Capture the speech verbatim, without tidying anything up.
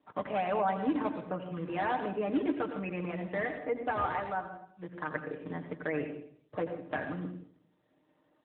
okay, well, I need help with social media. Maybe I need a social media manager. And so I love this conversation. That's a great place to start.